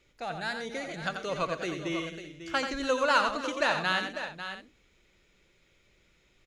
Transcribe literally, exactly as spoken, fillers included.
ก่อนหน้านี้ก็เห็นทำตัวปกติดีใครจะไปรู้ล่ะว่าต้องคิดแบบนั้น